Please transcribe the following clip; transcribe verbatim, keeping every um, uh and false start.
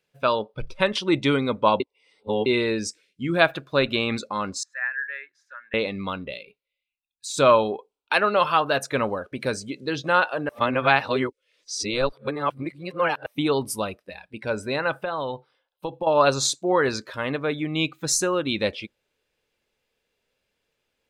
F L potentially doing a bubble is you have to play games on Saturday, Sunday, and Monday. So I don't know how that's going to work because you, there's not enough fun of a fields like that because the N F L football as a sport is kind of a unique facility that you